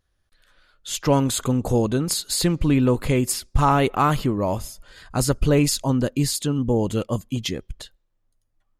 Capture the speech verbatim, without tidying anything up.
Strong's Concordance simply locates Pi Hahiroth as a place on the eastern border of Egypt.